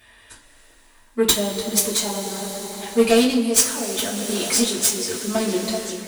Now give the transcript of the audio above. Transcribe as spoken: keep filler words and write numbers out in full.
returned Mister Challoner, regaining his courage under the exigencies of the moment.